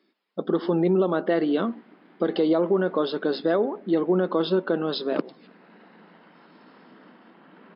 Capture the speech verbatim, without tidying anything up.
Aprofundim la matèria perquè hi ha alguna cosa que es veu i alguna cosa que no es veu.